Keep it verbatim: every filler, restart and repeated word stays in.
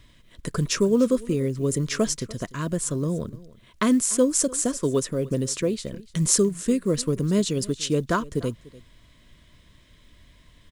The control of affairs was entrusted to the abbess alone, and so successful was her administration, and so vigorous were the measures which she adopted